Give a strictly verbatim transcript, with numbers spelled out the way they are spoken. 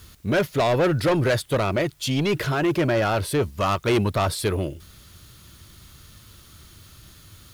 میں flower drum restaurant میں چینی کھانے کے معیار سے واقعی متاثر ہوں۔